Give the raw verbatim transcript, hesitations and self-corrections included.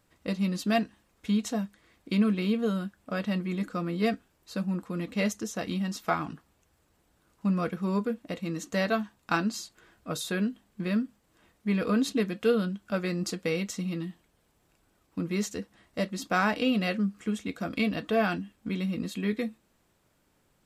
at hendes mand, Peter, endnu levede, og at han ville komme hjem, så hun kunne kaste sig i hans favn. Hun måtte håbe, at hendes datter, Ans, og søn, Wim, ville undslippe døden og vende tilbage til hende. Hun vidste, at hvis bare en af dem pludselig kom ind ad døren, ville hendes lykke